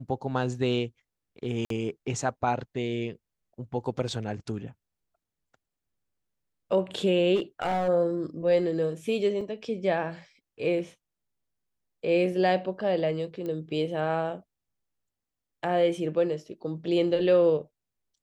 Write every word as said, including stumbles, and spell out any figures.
un poco más de eh, esa parte un poco personal tuya. Ok, am, bueno, no, sí, yo siento que ya es, es la época del año que uno empieza a decir, bueno, estoy cumpliendo lo,